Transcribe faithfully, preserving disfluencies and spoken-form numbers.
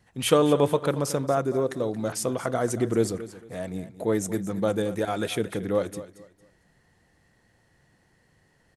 ان شاء الله بفكر مثلا بعد دوت لو ما يحصل له حاجه عايز اجيب ريزر، يعني كويس جدا بعد دي اعلى شركه دلوقتي.